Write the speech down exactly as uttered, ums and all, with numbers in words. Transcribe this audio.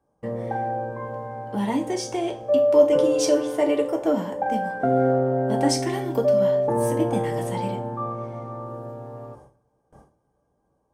笑いとして一方的に消費されることはあっても、私からのことは全て流される。